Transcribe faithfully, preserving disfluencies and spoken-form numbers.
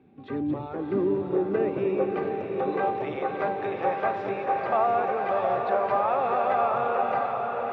मालूम नहीं अभी तक है हंसी और मैं जवान।